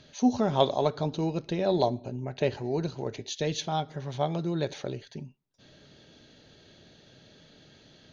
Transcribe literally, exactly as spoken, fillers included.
Vroeger hadden alle kantoren T L-lampen, maar tegenwoordig wordt dit steeds vaker vervangen door L E D-verlichting.